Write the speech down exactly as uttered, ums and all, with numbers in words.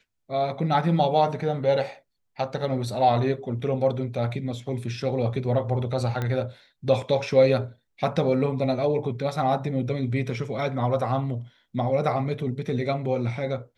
آه كنا قاعدين مع بعض كده امبارح، حتى كانوا بيسألوا عليك، قلت لهم برضو انت اكيد مسحول في الشغل واكيد وراك برضو كذا حاجه كده ضغطك شويه. حتى بقول لهم ده انا الاول كنت مثلا اعدي من قدام البيت اشوفه قاعد مع ولاد عمه، مع ولاد عمته، البيت اللي جنبه ولا حاجه.